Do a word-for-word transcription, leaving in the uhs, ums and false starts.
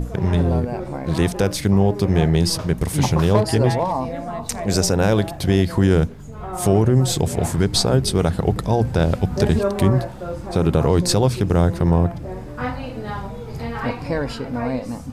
met leeftijdsgenoten, met mensen met professionele kennis. Dus dat zijn eigenlijk twee goede forums of, of websites waar je ook altijd op terecht kunt. Zou je daar ooit zelf gebruik van maken? Like parachute away at night.